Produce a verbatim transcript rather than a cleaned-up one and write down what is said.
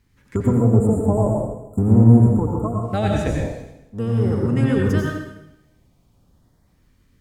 교통정보센터 김민희 리포터 나와주세요. 네, 오늘 오전